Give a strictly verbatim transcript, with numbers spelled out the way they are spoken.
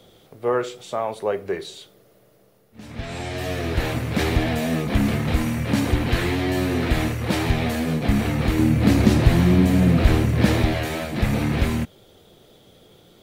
verse sounds like this.